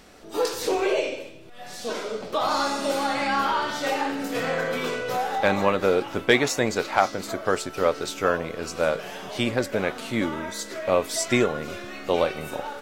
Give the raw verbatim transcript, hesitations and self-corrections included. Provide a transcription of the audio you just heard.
And one of the, the biggest things that happens to Percy throughout this journey is that he has been accused of stealing the lightning bolt.